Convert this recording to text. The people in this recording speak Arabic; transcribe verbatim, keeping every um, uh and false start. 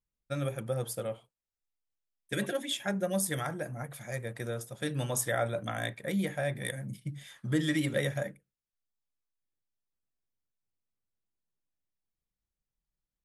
انا بحبها بصراحه. طب انت ما فيش حد مصري معلق معاك في حاجه كده يا اسطى؟ فيلم مصري علق معاك اي حاجه يعني باللي ريق باي حاجه.